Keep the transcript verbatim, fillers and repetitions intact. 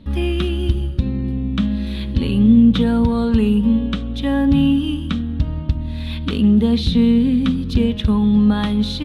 领着我，领着你，领的世界充满诗